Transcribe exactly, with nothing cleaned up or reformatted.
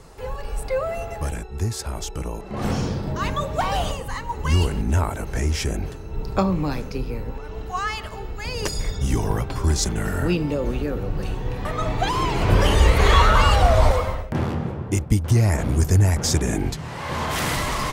What he's doing. But at this hospital, I'm a ways. I'm awake. You're not a patient. Oh, my dear. I'm wide awake. You're a prisoner. We know you're awake. I'm awake. Please, I'm awake. It began with an accident.